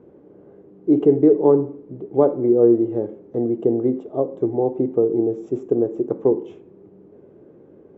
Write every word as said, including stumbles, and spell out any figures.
It can build on what we already have, and we can reach out to more people in a systematic approach.